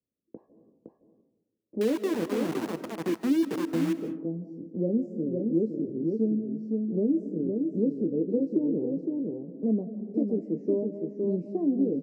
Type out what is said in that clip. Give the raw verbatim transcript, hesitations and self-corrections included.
国家的关系是因果因果关系，人死也许为仙，人死也许为阿修罗。那么这就是说，你善业